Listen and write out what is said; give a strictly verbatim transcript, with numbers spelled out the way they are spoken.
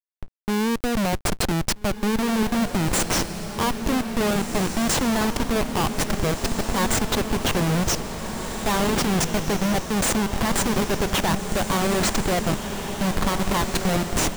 multitudes of mutilating beasts, acting for an insurmountable obstacle to the passage of the trains. Thousands of them have been seen passing over the track for hours together in compact ranks.